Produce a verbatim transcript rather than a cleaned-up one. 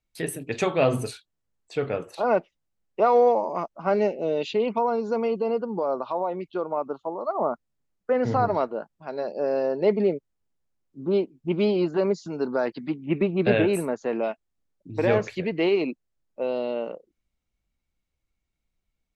Kesinlikle çok azdır. Çok azdır. Evet. Ya o hani e, şeyi falan izlemeyi denedim bu arada. How I Met Your Mother falan ama beni Hı hı. sarmadı. Hani e, ne bileyim bir gibi izlemişsindir belki. Bir gibi gibi değil Evet. mesela. Friends Yok ya. gibi değil. E,